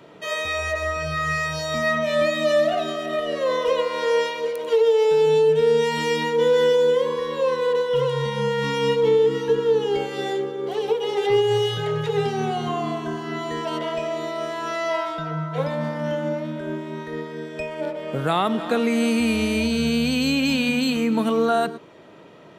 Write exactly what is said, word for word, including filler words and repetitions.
Ramkali Mahla